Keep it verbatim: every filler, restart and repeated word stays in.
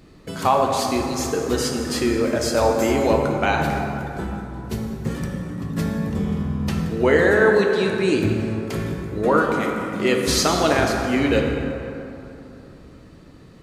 College students that listen to S L B, welcome back. Where would you be working if someone asked you to